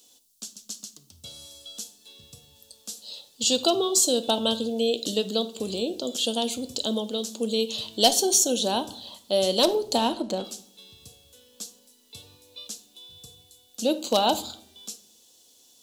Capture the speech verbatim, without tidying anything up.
Je commence par mariner le blanc de poulet. Donc je rajoute à mon blanc de poulet la sauce soja, euh, la moutarde, le poivre,